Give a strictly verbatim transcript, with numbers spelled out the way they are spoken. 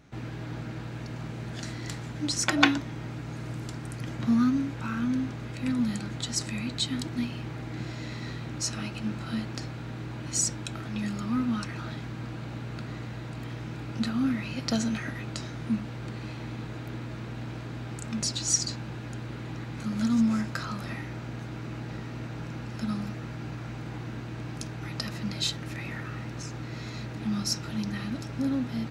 I'm just gonna pull on the bottom of your lid just very gently so I can put this on your lower waterline. Don't worry, it doesn't hurt. It's just a little more color, a little more definition for your eyes. I'm also putting that a little bit